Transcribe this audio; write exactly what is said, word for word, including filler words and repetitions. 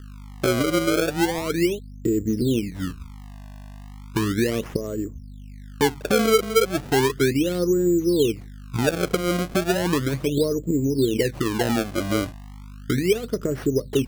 ebibira byalyo ebirungi ebyafaayo. Ekkubo ly'ebisolo erya Rwenzori lyatandikibwa mu mwaka gwa lukumi mu lwenda kyenda mu gumu lyakakasibwa